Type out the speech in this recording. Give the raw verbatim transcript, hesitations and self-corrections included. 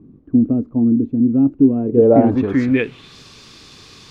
تو اون فصل کامل بشه، یعنی رفت و برگشت تو این